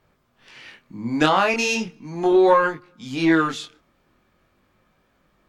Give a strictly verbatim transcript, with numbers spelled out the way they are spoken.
ninety more years